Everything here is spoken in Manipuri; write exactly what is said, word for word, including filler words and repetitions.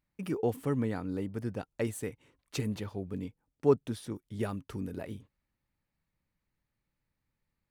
ꯒꯤ ꯑꯣꯐꯔ ꯃꯌꯥꯝ ꯂꯩꯕꯗꯨꯗ ꯑꯩꯁꯦ ꯆꯦꯟꯖꯍꯧꯕꯅꯤ, ꯄꯣꯠꯇꯨꯁꯨ ꯌꯥꯝ ꯊꯨꯅ ꯂꯥꯛꯏ꯫